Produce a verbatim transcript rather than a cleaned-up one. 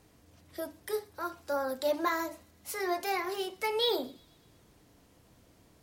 服を届けます。すべての人に。